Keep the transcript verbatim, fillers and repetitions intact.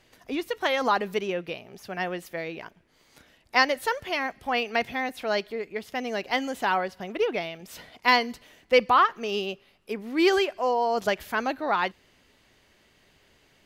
I used to play a lot of video games when I was very young. And at some point, my parents were like, you're, you're spending like endless hours playing video games. And they bought me a really old, like from a garage,